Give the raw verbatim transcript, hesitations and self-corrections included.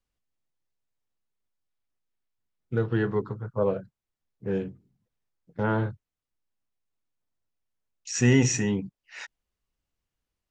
Não abri a boca para falar. É. Ah, sim, sim.